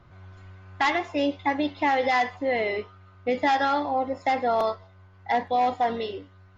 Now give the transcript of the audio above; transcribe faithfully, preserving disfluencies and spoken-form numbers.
Balancing can be carried out through internal or external efforts and means.